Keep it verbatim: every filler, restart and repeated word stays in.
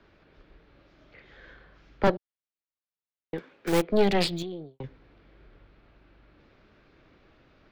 На дне рождения.